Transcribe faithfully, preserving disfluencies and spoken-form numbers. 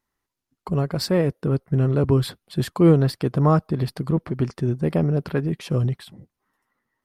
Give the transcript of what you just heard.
Kuna ka see ettevõtmine on lõbus, siis kujuneski temaatiliste grupipiltide tegemine traditsiooniks.